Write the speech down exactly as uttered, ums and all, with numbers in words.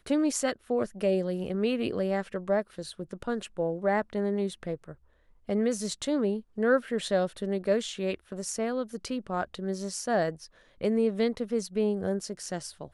Toomey set forth gaily immediately after breakfast with the punch bowl wrapped in a newspaper, and Missus Toomey nerved herself to negotiate for the sale of the teapot to Missus Sudds in the event of his being unsuccessful.